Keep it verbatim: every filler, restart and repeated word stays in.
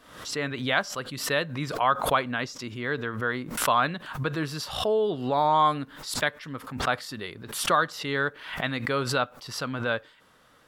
saying that, yes, like you said, these are quite nice to hear. They're very fun, but there's this whole long spectrum of complexity that starts here and it goes up to some of the